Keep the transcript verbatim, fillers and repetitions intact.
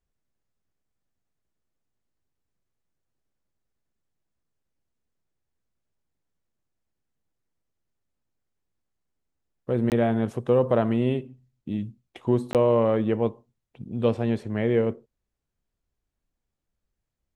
Pues mira, en el futuro para mí, y justo llevo dos años y medio